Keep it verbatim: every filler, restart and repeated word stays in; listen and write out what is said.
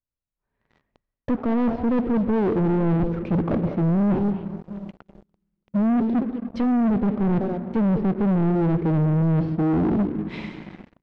だからそれとどう折り合いをつけるかですよね。人気ジャンルだからって載せてもいいわけでもないし、